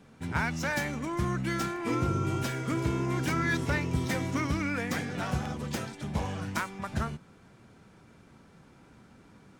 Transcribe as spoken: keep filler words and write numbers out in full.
I'd say, who do, who, who do you think you're fooling? When I was just a boy. I'm a country